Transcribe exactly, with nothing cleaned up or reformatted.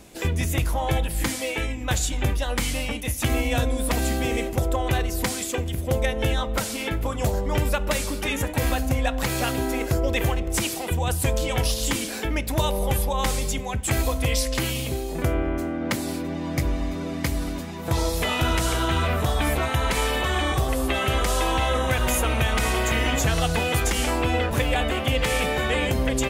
Des écrans de fumée, une machine bien huilée, destinée à nous entuber. Mais pourtant on a des solutions qui feront gagner un paquet de pognon. Mais on nous a pas écouté, ça combattait la précarité. On défend les petits François, ceux qui en chient. Mais toi François, mais dis-moi tu protèges qui? Prêt à dégainer et une petite